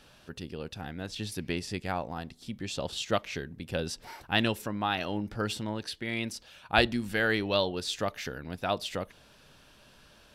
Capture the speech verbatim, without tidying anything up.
particular time. That's just a basic outline to keep yourself structured, because I know from my own personal experience, I do very well with structure, and without structure